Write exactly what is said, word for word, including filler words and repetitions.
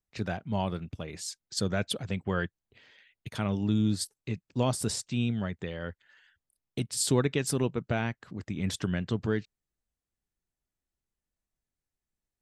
to that modern place. So that's, I think, where it, it kind of lose it lost the steam right there. It sort of gets a little bit back with the instrumental bridge.